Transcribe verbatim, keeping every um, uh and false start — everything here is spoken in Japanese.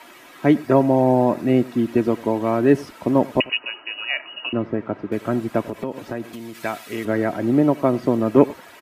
はい、どうも、ねえ聞いて続小川です。このポッドキャストの生活で感じたこと、最近見た映画やアニメの感想など、